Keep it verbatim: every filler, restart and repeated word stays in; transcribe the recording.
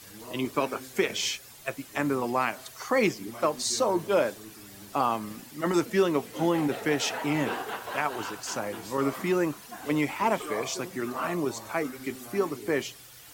and you felt a fish at the end of the line. It was crazy. It felt so good. Um, remember the feeling of pulling the fish in? That was exciting. Or the feeling when you had a fish, like your line was tight, you could feel the fish